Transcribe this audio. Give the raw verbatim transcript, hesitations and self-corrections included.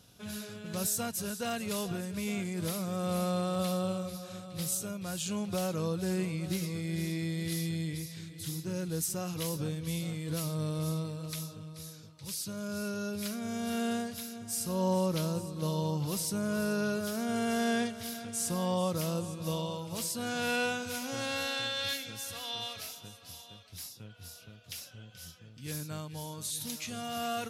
وسط دریا بمیرم مثل مجنون برا لیلی، تو دل صحرا بمیرم. حسین صار الله، حسین صار الله، حسین صار. یه نماز تو کرب